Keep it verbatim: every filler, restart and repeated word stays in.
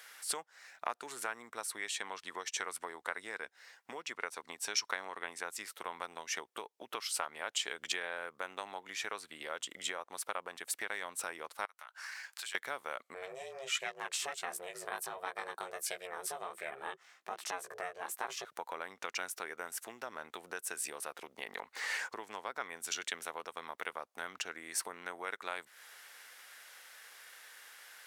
a tuż za nim plasuje się możliwość rozwoju kariery. Młodzi pracownicy szukają organizacji, z którą będą się to utożsamiać, gdzie będą mogli się rozwijać i gdzie atmosfera będzie wspierająca i otwarta. Co ciekawe, mniej niż jedna trzecia z nich zwraca uwagę na kondycję finansową firmy, podczas gdy dla starszych pokoleń to często jeden z fundamentów decyzji o zatrudnieniu. Równowaga między życiem zawodowym a prywatnym, czyli słynny work-life